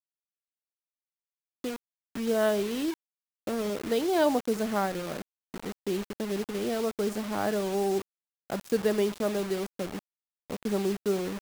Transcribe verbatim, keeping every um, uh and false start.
E aí, uh, nem é uma coisa rara, eu acho. Você tá vendo que nem é uma coisa rara ou absurdamente, oh meu Deus, sabe? Uma coisa muito